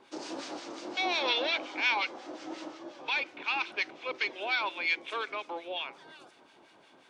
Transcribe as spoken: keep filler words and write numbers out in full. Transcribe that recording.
Oh, look out! Mike Kostic flipping wildly in turn number one.